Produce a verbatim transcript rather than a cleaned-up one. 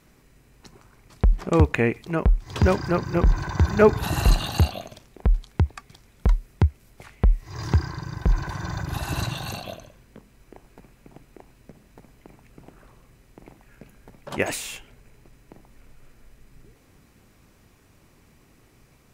Okay, no, no, no, no, no. Yes.